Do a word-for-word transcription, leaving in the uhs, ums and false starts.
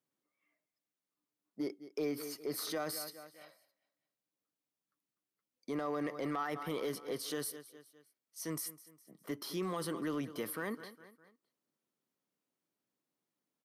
it, it's it's just, you know, in in my opinion, it's, it's just, since the team wasn't really different,